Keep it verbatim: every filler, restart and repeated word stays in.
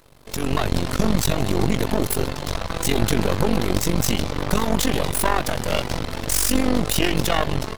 正迈以铿锵有力的步子，见证着丰宁经济高质量发展的新篇章。